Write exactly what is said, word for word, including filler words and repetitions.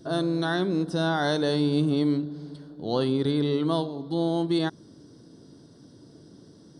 أنعمت عليهم غير المغضوب